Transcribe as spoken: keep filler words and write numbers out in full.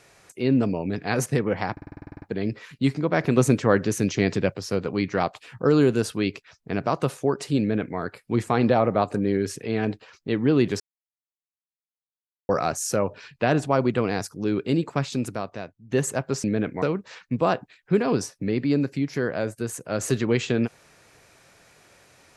in the moment as they were happening. You can go back and listen to our Disenchanted episode that we dropped earlier this week. And about the fourteen minute mark, we find out about the news, and it really just for us. So that is why we don't ask Lou any questions about that this episode minute mark. But who knows, maybe in the future, as this uh, situation